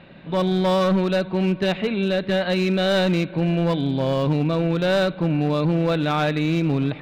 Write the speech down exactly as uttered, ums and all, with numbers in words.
والله لكم تحلة أيمانكم والله مولاكم وهو العليم الحكيم.